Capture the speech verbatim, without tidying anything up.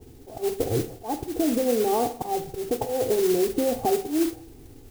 open. That's because they are not as difficult in nature hiking.